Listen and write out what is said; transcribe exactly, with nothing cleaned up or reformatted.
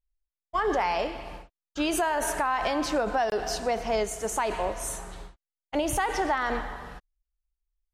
One day, Jesus got into a boat with his disciples, and he said to them,